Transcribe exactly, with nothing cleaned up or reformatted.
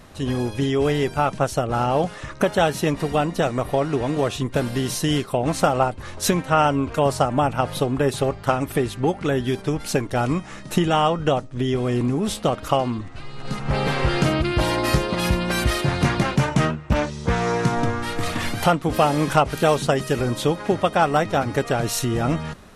ที่อยู่ วี โอ เอ ภาคภาษาลาวกระจายเสียงทุกวันจากนครหลวงวอชิงตันดีซีของสหรัฐซึ่งท่านก็สามารถรับชมได้สดทาง Facebook และ YouTube เช่นกันที่ ลาว ดอท วี โอ เอ นิวส์ ดอท คอม ท่านผู้ฟังข้าพเจ้าไสเจริญสุขผู้ประกาศรายการกระจายเสียง